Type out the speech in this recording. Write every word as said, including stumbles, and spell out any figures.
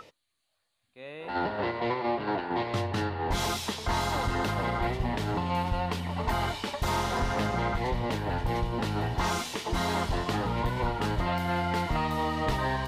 Oke.